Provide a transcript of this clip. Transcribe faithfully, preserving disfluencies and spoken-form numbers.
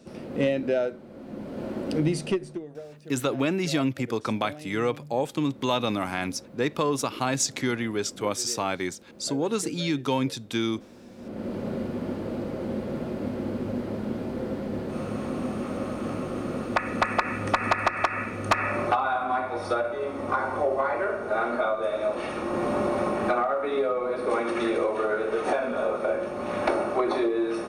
And uh, these kids do a relatively is that when these young people come back to Europe, often with blood on their hands, they pose a high security risk to our societies. So what is the E U going to do? Hi, I'm Michael Stuckey. I'm Cole Ryder. And I'm Kyle Daniel. And our video is going to be over the PEMDA effect, which is